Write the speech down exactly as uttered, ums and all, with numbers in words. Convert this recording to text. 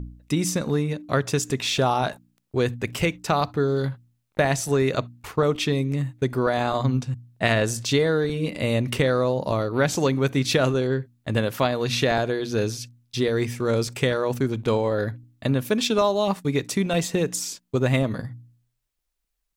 decently artistic shot with the cake topper fastly approaching the ground as Jerry and Carol are wrestling with each other, and then it finally shatters as Jerry throws Carol through the door. And to finish it all off, we get two nice hits with a hammer.